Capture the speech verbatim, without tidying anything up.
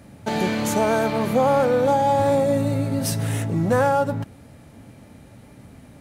The time of our lives, and now the